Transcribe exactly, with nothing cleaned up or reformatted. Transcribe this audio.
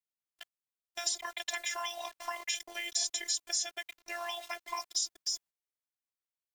This architectural approach leads to specific neural hypotheses.